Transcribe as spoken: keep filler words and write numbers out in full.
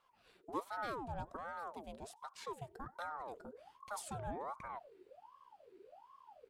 definendolo come un individuo specifico e unico che solo lui